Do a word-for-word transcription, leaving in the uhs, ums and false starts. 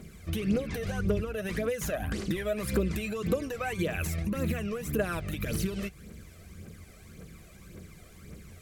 ¿Que no te da dolores de cabeza? Llévanos contigo donde vayas. Baja nuestra aplicación de